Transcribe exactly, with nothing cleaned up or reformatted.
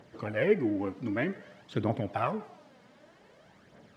collègues ou nous-mêmes, ce dont on parle.